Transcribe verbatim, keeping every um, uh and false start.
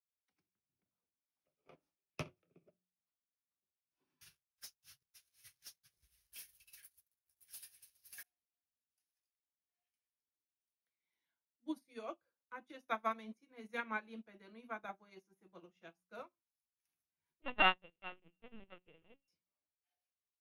Busuioc. Acesta va menține zeama limpede, nu-i va da voie să se bălușească.